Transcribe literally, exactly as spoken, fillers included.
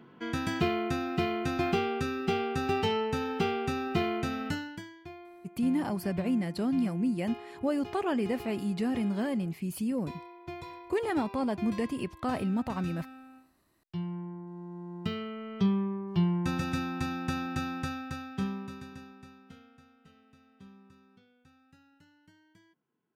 ستين أو سبعين جون يوميا ويضطر لدفع إيجار غال في سيول. كلما طالت مدة إبقاء المطعم مفتوحا